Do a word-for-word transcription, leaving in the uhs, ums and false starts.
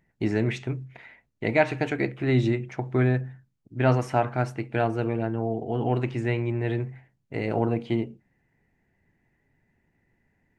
İzlemiştim. Ya gerçekten çok etkileyici. Çok böyle biraz da sarkastik, biraz da böyle hani o, o- oradaki zenginlerin e, oradaki